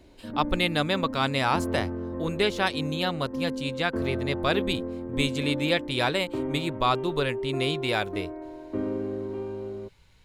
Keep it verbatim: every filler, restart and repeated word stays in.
अपने नमें मकानै आस्तै उं'दे शा इन्नियां मतियां चीजां खरीदने पर बी बिजली दी हट्टी आह्‌ले मिगी बाद्धू वारंटी नेईं देआ 'रदे।